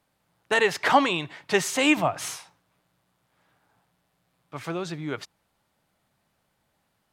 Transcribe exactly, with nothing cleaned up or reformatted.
that is coming to save us. But for those of you who have